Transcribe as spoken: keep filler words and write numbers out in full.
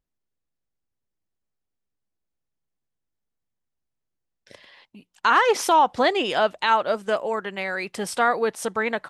I saw plenty of out of the ordinary to start with Sabrina